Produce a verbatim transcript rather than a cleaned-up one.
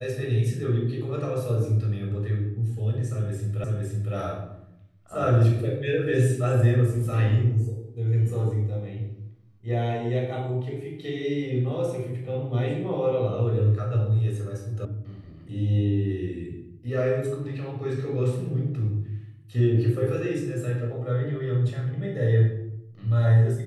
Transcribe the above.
A experiência de ouvir, porque como eu estava sozinho também, eu botei o o fone, sabe, assim, pra sabe, assim, pra sabe, tipo, foi a primeira vez fazendo, assim, saindo, bebendo sozinho também. E aí acabou que eu fiquei, nossa, eu fui ficando mais de uma hora lá, olhando cada um e aí você vai escutando. E, e aí eu descobri que é uma coisa que eu gosto muito, que, que foi fazer isso, né? Sair pra comprar vinil e eu não tinha a mínima ideia. Mas assim,